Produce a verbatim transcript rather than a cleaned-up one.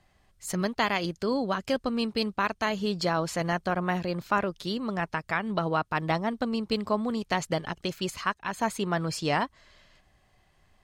Sementara itu, Wakil Pemimpin Partai Hijau Senator Mehrin Faruqi mengatakan bahwa pandangan pemimpin komunitas dan aktivis hak asasi manusia